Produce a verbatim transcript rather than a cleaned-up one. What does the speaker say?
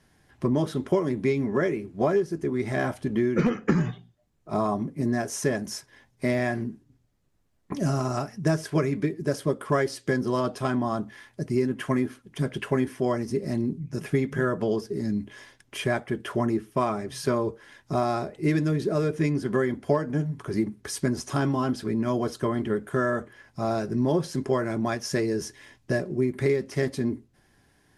but most importantly, being ready. What is it that we have to do to, um, in that sense? And uh, that's what he. That's what Christ spends a lot of time on at the end of twenty, chapter twenty-four, and, and the three parables in chapter twenty-five. So uh, even though these other things are very important because he spends time on them, so we know what's going to occur, uh, the most important, I might say, is that we pay attention